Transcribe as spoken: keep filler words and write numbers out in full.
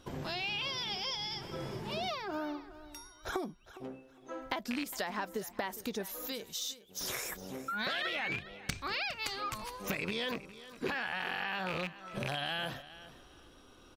At least I have this basket of fish. Fabian! Fabian? Uh, uh.